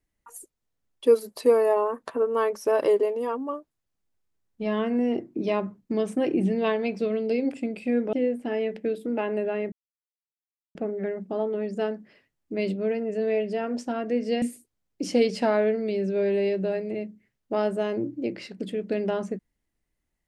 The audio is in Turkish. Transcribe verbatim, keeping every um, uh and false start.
Gözütüyor ya. Kadınlar güzel eğleniyor ama. Yani yapmasına izin vermek zorundayım çünkü bana sen yapıyorsun ben neden yapamıyorum falan, o yüzden mecburen izin vereceğim. Sadece şey çağırır mıyız böyle, ya da hani bazen yakışıklı çocukların dans